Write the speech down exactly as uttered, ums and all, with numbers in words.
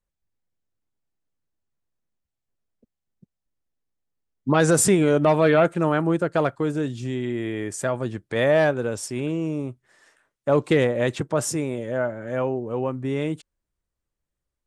Mas assim, Nova York não é muito aquela coisa de selva de pedra, assim. É o quê? É tipo assim, é, é o, é o ambiente.